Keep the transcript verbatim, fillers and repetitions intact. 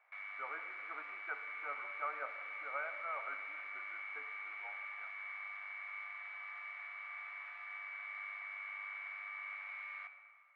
Le régime juridique applicable aux carrières souterraines résulte de textes anciens.